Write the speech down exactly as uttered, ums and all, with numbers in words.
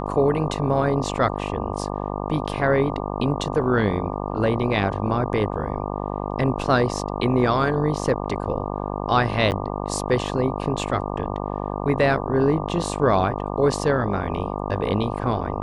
according to my instructions, be carried into the room leading out of my bedroom and placed in the iron receptacle I had specially constructed, without religious rite or ceremony of any kind.